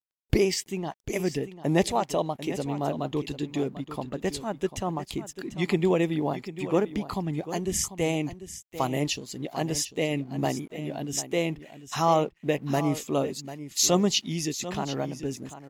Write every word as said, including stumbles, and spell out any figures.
best thing I ever did. And that's why I tell my kids, I mean, my, my daughter did do a B Com, but that's why I did tell my kids, you can do whatever you want. If you got a B Com and you understand financials and you understand money and you understand how that money flows, it's so much easier to kind of run a business.